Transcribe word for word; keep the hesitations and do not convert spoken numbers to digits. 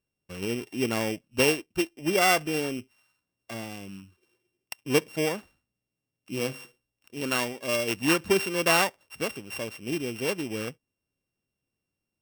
You know, they we are being um, looked for. Yes. You know, uh, if you're pushing it out, especially with social media, it's everywhere.